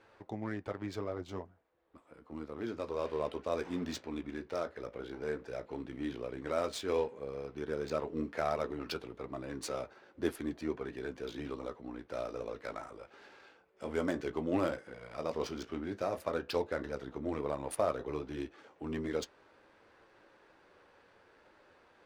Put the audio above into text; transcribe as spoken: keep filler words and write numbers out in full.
Il Comune di Tarvisio e la Regione? No, il Comune di Tarvisio è stato dato la totale indisponibilità che la Presidente ha condiviso, la ringrazio, eh, di realizzare un C A R A, quindi un centro di permanenza definitivo per i richiedenti asilo nella comunità della Val Canale. Ovviamente il Comune eh, ha dato la sua disponibilità a fare ciò che anche gli altri comuni vorranno fare, quello di un'immigrazione